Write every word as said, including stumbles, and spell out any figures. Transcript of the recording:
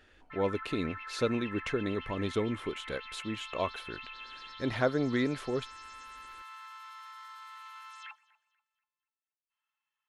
while the king, suddenly returning upon his own footsteps, reached Oxford, and having reinforced